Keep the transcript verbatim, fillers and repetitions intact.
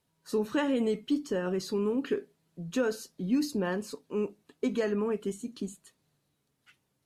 Son frère aîné Peter et son oncle Jos Huysmans ont également été cyclistes.